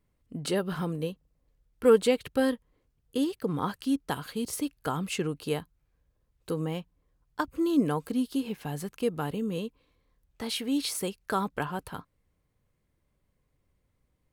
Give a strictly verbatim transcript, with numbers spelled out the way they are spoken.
جب ہم نے پروجیکٹ پر ایک ماہ کی تاخیر سے کام شروع کیا تو میں اپنی نوکری کی حفاظت کے بارے میں تشویش سے کانپ رہا تھا۔